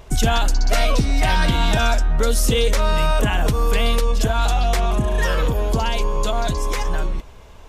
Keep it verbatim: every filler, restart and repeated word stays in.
Tchau, é melhor você nem entrar na frente. Tchau.